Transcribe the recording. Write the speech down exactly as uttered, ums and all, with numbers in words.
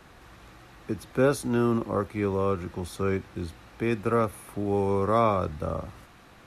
Its best known archaeological site is Pedra Furada.